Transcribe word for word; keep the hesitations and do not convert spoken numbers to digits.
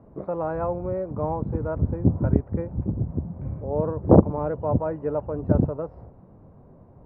तो लाया हूँ मैं गांव से इधर से खरीद के, और हमारे पापा जिला पंचायत सदस्य